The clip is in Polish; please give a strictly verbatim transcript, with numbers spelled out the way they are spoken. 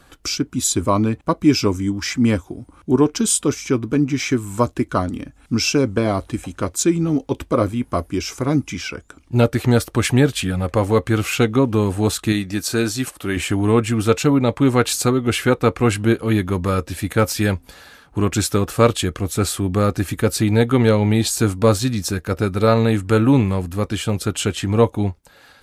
przypisywany papieżowi uśmiechu. Uroczystość odbędzie się w Watykanie. Mszę beatyfikacyjną odprawi papież Franciszek. Natychmiast po śmierci Jana Pawła pierwszego do włoskiej diecezji, w której się urodził, zaczęły napływać z całego świata prośby o jego beatyfikację. Uroczyste otwarcie procesu beatyfikacyjnego miało miejsce w Bazylice Katedralnej w Belluno w dwa tysiące trzecim roku.